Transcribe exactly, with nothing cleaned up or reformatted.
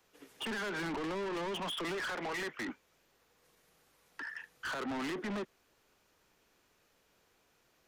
Κύριε Χατζηνικολάου, ο λαός μας το λέει χαρμολύπη. Χαρμολύπη με